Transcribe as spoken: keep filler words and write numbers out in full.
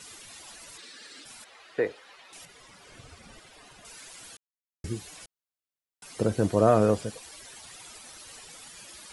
Sí. Tres temporadas de doce.